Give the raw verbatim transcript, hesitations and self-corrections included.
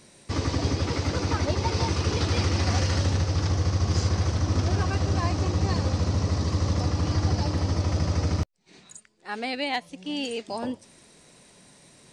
आमे एबे आसिकी पहुंच